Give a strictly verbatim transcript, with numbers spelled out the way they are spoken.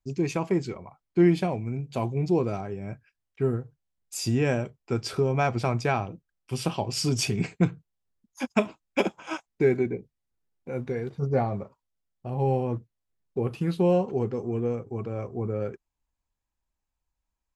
是对消费者嘛，对于像我们找工作的而言，就是企业的车卖不上价，不是好事情。对对对，呃，对，是这样的。然后我听说我的我的我的我的